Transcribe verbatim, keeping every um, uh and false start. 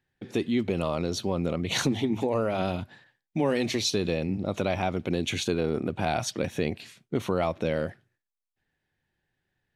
that you've been on is one that I'm becoming more uh, more interested in. Not that I haven't been interested in it in the past, but I think if we're out there